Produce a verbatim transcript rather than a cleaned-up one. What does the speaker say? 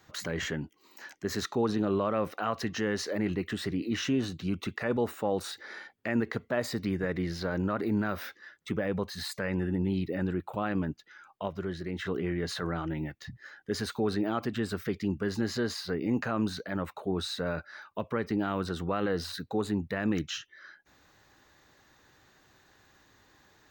station. This is causing a lot of outages and electricity issues due to cable faults and the capacity that is uh, not enough to be able to sustain the need and the requirement of the residential area surrounding it. This is causing outages affecting businesses, uh, incomes, and of course uh, operating hours, as well as causing damage